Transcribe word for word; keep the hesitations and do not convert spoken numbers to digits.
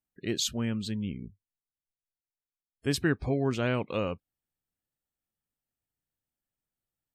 it swims in you. This beer pours out a